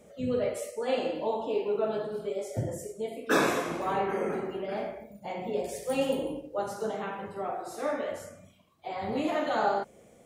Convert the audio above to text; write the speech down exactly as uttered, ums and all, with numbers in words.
he would explain, okay, we're going to do this, and the significance of why we're doing it, and he explained what's going to happen throughout the service. And we had a